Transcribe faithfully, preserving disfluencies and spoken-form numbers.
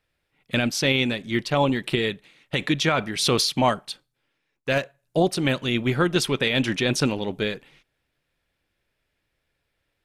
And I'm saying that you're telling your kid, hey, good job, you're so smart. That ultimately, we heard this with Andrew Jensen a little bit.